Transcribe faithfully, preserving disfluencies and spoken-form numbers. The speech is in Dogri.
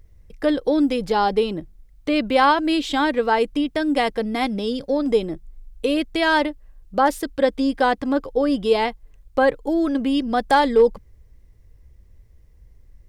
घलहोंदे जा दे न ते ब्याह् म्हेशां रवायती ढंगै कन्नै नेईं होंदे न एह् तेहार बस प्रतीकात्मक होई गेआ ऐ पर हून बी मता लोक